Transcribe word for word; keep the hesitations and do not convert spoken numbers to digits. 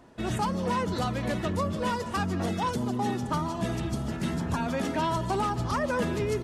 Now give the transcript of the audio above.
The sunlight, loving it, the moonlight, having a wonderful time. Having got a lot, I don't need